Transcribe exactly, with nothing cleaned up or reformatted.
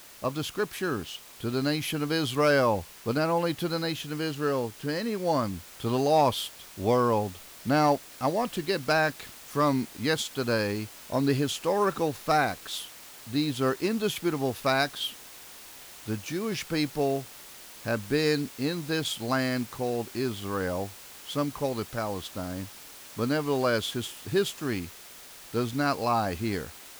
of the Scriptures to the nation of Israel, but not only to the nation of Israel, to anyone, to the lost world. Now, I want to get back from yesterday on the historical facts. These are indisputable facts. The Jewish people have been in this land called Israel. Some call it Palestine. But nevertheless, his history does not lie here.